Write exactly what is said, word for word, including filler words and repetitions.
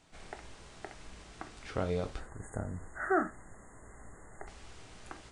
Try up this time. Huh.